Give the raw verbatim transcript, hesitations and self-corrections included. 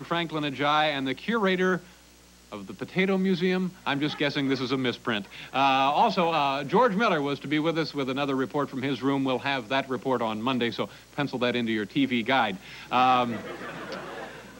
Franklin Ajayi and the curator of the Potato Museum. I'm just guessing this is a misprint. Uh, also, uh, George Miller was to be with us with another report from his room. We'll have that report on Monday, so pencil that into your T V guide. Um,